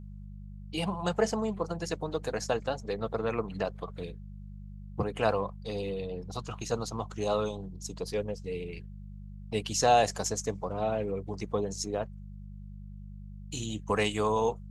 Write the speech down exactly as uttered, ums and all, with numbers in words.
Y es- me parece muy importante ese punto que resaltas de no perder la humildad, porque, porque claro, eh, nosotros quizás nos hemos criado en situaciones de, de quizá escasez temporal o algún tipo de necesidad, y por ello